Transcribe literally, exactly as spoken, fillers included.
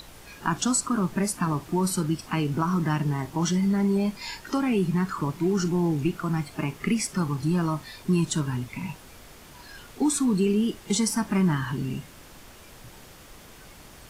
A čoskoro prestalo pôsobiť aj blahodárne požehnanie, ktoré ich nadchlo túžbou vykonať pre Kristovo dielo niečo veľké. Usúdili, že sa prenáhlili.